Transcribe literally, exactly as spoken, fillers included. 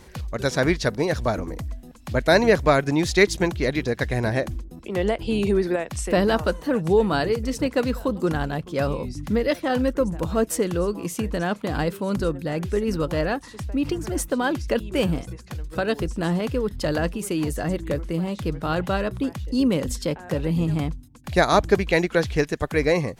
और तस्वीर छप गई अखबारों में। बरतानवी अखबार द न्यू स्टेट्समैन की एडिटर का कहना है, पहला पत्थर वो मारे जिसने कभी खुद गुनाह ना किया हो। मेरे ख्याल में तो बहुत से लोग इसी तरह अपने आईफोन्स और ब्लैकबेरीज वगैरह मीटिंग्स में इस्तेमाल करते हैं। फर्क इतना है कि वो चालाकी से ये जाहिर करते हैं कि बार बार अपनी ईमेल्स चेक कर रहे हैं। क्या आप कभी कैंडी क्रश खेलते पकड़े गए हैं?